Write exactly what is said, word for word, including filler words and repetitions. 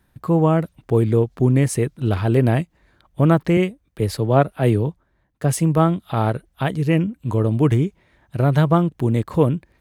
ᱠᱳᱣᱟᱲ ᱯᱳᱭᱞᱳ ᱯᱩᱱᱮ ᱥᱮᱫ ᱞᱟᱦᱟ ᱞᱮᱱᱟᱭ, ᱚᱱᱟᱛᱮ ᱯᱮᱥᱳᱭᱟᱨ ᱟᱭᱳ ᱠᱟᱥᱤᱢᱵᱟᱝ ᱟᱨ ᱟᱡᱨᱮᱱ ᱜᱚᱲᱚᱢ ᱵᱩᱰᱦᱤ ᱨᱟᱫᱷᱟᱵᱟᱝ ᱯᱩᱱᱮ ᱠᱷᱚᱱ